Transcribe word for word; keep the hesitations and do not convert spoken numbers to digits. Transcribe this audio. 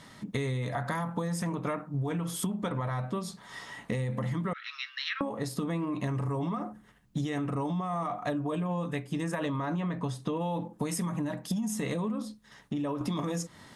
Eh, acá puedes encontrar vuelos súper baratos. Eh, por ejemplo, en enero estuve en, en Roma y en Roma el vuelo de aquí desde Alemania me costó, puedes imaginar, quince euros y la última vez